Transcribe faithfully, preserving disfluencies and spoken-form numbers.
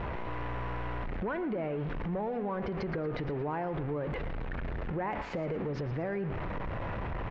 One day, Mole wanted to go to the Wild Wood. Rat said it was a very